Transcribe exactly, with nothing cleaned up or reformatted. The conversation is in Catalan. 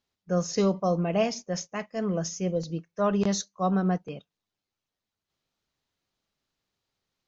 Del seu palmarès destaquen les seves victòries com amateur.